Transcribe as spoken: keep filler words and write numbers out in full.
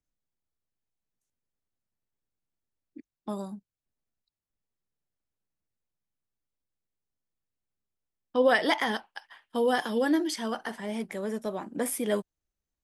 اه. هو لا، هو هو انا مش هوقف عليها الجوازة طبعا، بس لو